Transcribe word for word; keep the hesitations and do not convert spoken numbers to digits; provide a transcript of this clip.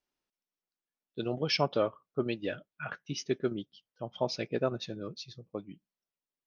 De nombreux chanteurs, comédiens, artistes comiques, tant français qu'internationaux s'y sont produits.